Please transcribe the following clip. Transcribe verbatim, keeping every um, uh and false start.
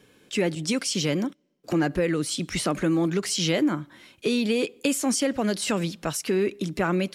Tu as du dioxygène, qu'on appelle aussi plus simplement de l'oxygène, et il est essentiel pour notre survie parce qu'il permet